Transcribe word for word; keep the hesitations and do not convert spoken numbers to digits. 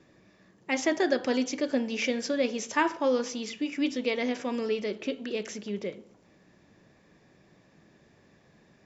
I cited the political conditions so that his tough policies which we together have formulated could be executed.